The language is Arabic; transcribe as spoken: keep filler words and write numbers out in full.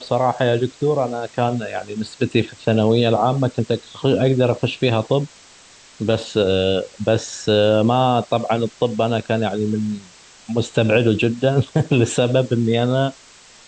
بصراحة يا دكتور، أنا كان يعني نسبتي في الثانوية العامة كنت أخ- أقدر أخش فيها طب. بس آه، بس آه، ما طبعا الطب أنا كان يعني من مستبعده جدا لسبب إني أنا